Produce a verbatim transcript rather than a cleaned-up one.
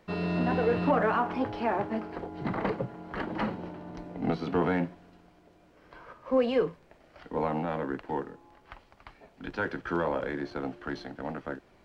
Another reporter. I'll take care of it. Missus Broveen? Who are you? Well, I'm not a reporter. Detective Corella, eighty-seventh Precinct. I wonder if I...